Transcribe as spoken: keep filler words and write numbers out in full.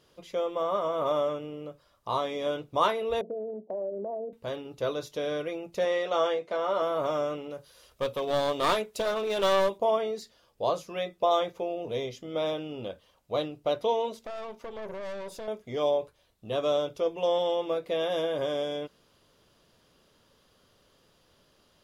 Shaman. I earned my living by my pen, tell a stirring tale I can. But the one I tell you now, boys, was writ by foolish men, when petals fell from a rose of York, never to bloom again.